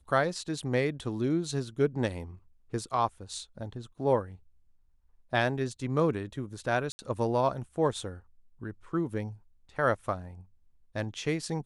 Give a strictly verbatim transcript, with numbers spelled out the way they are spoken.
Christ is made to lose his good name, his office, and his glory, and is demoted to the status of a law enforcer, reproving, terrifying, and chasing